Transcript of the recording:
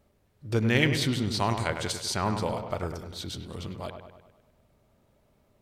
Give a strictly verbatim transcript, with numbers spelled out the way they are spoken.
The name Susan Sontag just sounds a lot better than Susan Rosenblatt.